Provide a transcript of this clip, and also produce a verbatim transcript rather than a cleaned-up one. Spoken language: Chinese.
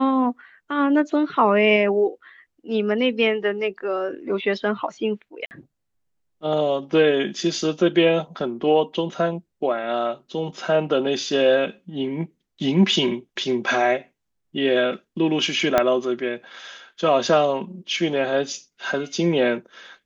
哦啊，那真好诶，我你们那边的那个留学生好幸福呀。嗯，对，其实这边很多中餐馆啊，中餐的那些饮饮品品牌也陆陆续续来到这边，就好像去年还是还是今年，